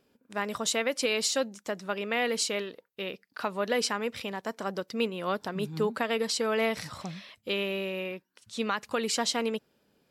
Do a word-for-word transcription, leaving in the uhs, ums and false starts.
ואני חושבת שיש עוד את הדברים האלה של אה, כבוד לאישה מבחינת הטרדות מיניות, המיטו כרגע שהולך, נכון. אה, כמעט כל אישה שאני מכירה,